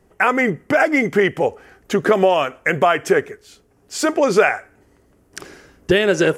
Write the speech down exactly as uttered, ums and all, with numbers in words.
I mean, begging people to come on and buy tickets. Simple as that. Dan, as a